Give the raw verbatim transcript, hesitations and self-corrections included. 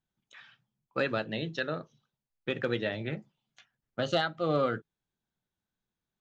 कोई बात नहीं, चलो फिर कभी जाएंगे। वैसे आप